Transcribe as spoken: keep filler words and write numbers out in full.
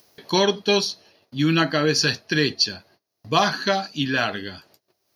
cortos y una cabeza estrecha, baja y larga.